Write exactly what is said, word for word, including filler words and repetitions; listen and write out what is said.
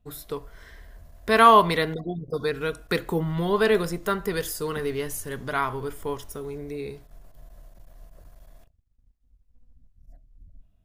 giusto. Però mi rendo conto per, per commuovere così tante persone devi essere bravo per forza, quindi